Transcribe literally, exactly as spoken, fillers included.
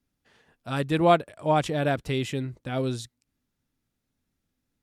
I did watch, watch Adaptation. That was